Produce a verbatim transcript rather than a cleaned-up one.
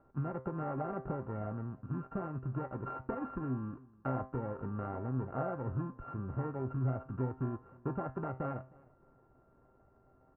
medical marijuana program, and he's trying to get a dispensary out there in Maryland, and all the hoops and hurdles he has to go through. We'll talk about that